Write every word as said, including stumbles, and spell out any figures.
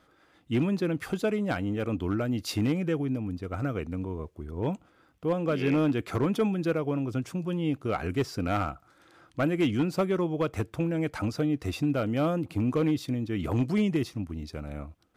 이 문제는 표절이냐 아니냐는 논란이 진행이 되고 있는 문제가 하나가 있는 것 같고요. 또 한 가지는 예. 이제 결혼 전 문제라고 하는 것은 충분히 그 알겠으나 만약에 윤석열 후보가 대통령에 당선이 되신다면 김건희 씨는 이제 영부인이 되시는 분이잖아요.